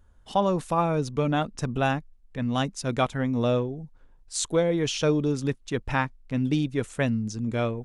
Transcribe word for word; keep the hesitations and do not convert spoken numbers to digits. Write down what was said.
Hollow fires burn out to black, and lights are guttering low. Square your shoulders, lift your pack, and leave your friends and go.